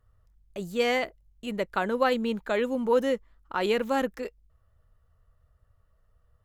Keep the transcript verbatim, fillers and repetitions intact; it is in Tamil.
ஐய! இந்த கணுவாய் மீன் கழுவும்போது அயர்வா இருக்கு.